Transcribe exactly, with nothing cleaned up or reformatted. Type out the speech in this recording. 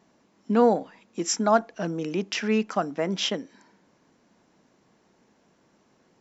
No, it's not a military convention.